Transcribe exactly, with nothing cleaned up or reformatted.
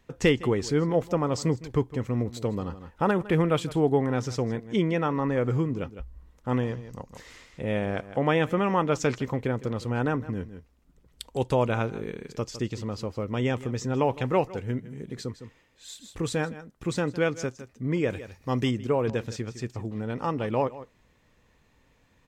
takeaways, hur ofta man har snott pucken från motståndarna. Han har gjort det hundratjugotvå gånger den här säsongen. Ingen annan är över hundra. Han är, ja. eh, om man jämför med de andra Selke-konkurrenterna som jag har nämnt nu och tar det här statistiken som jag sa förut, man jämför med sina lagkamrater, hur liksom, procent, procentuellt sett mer man bidrar i defensiva situationer än andra i lag.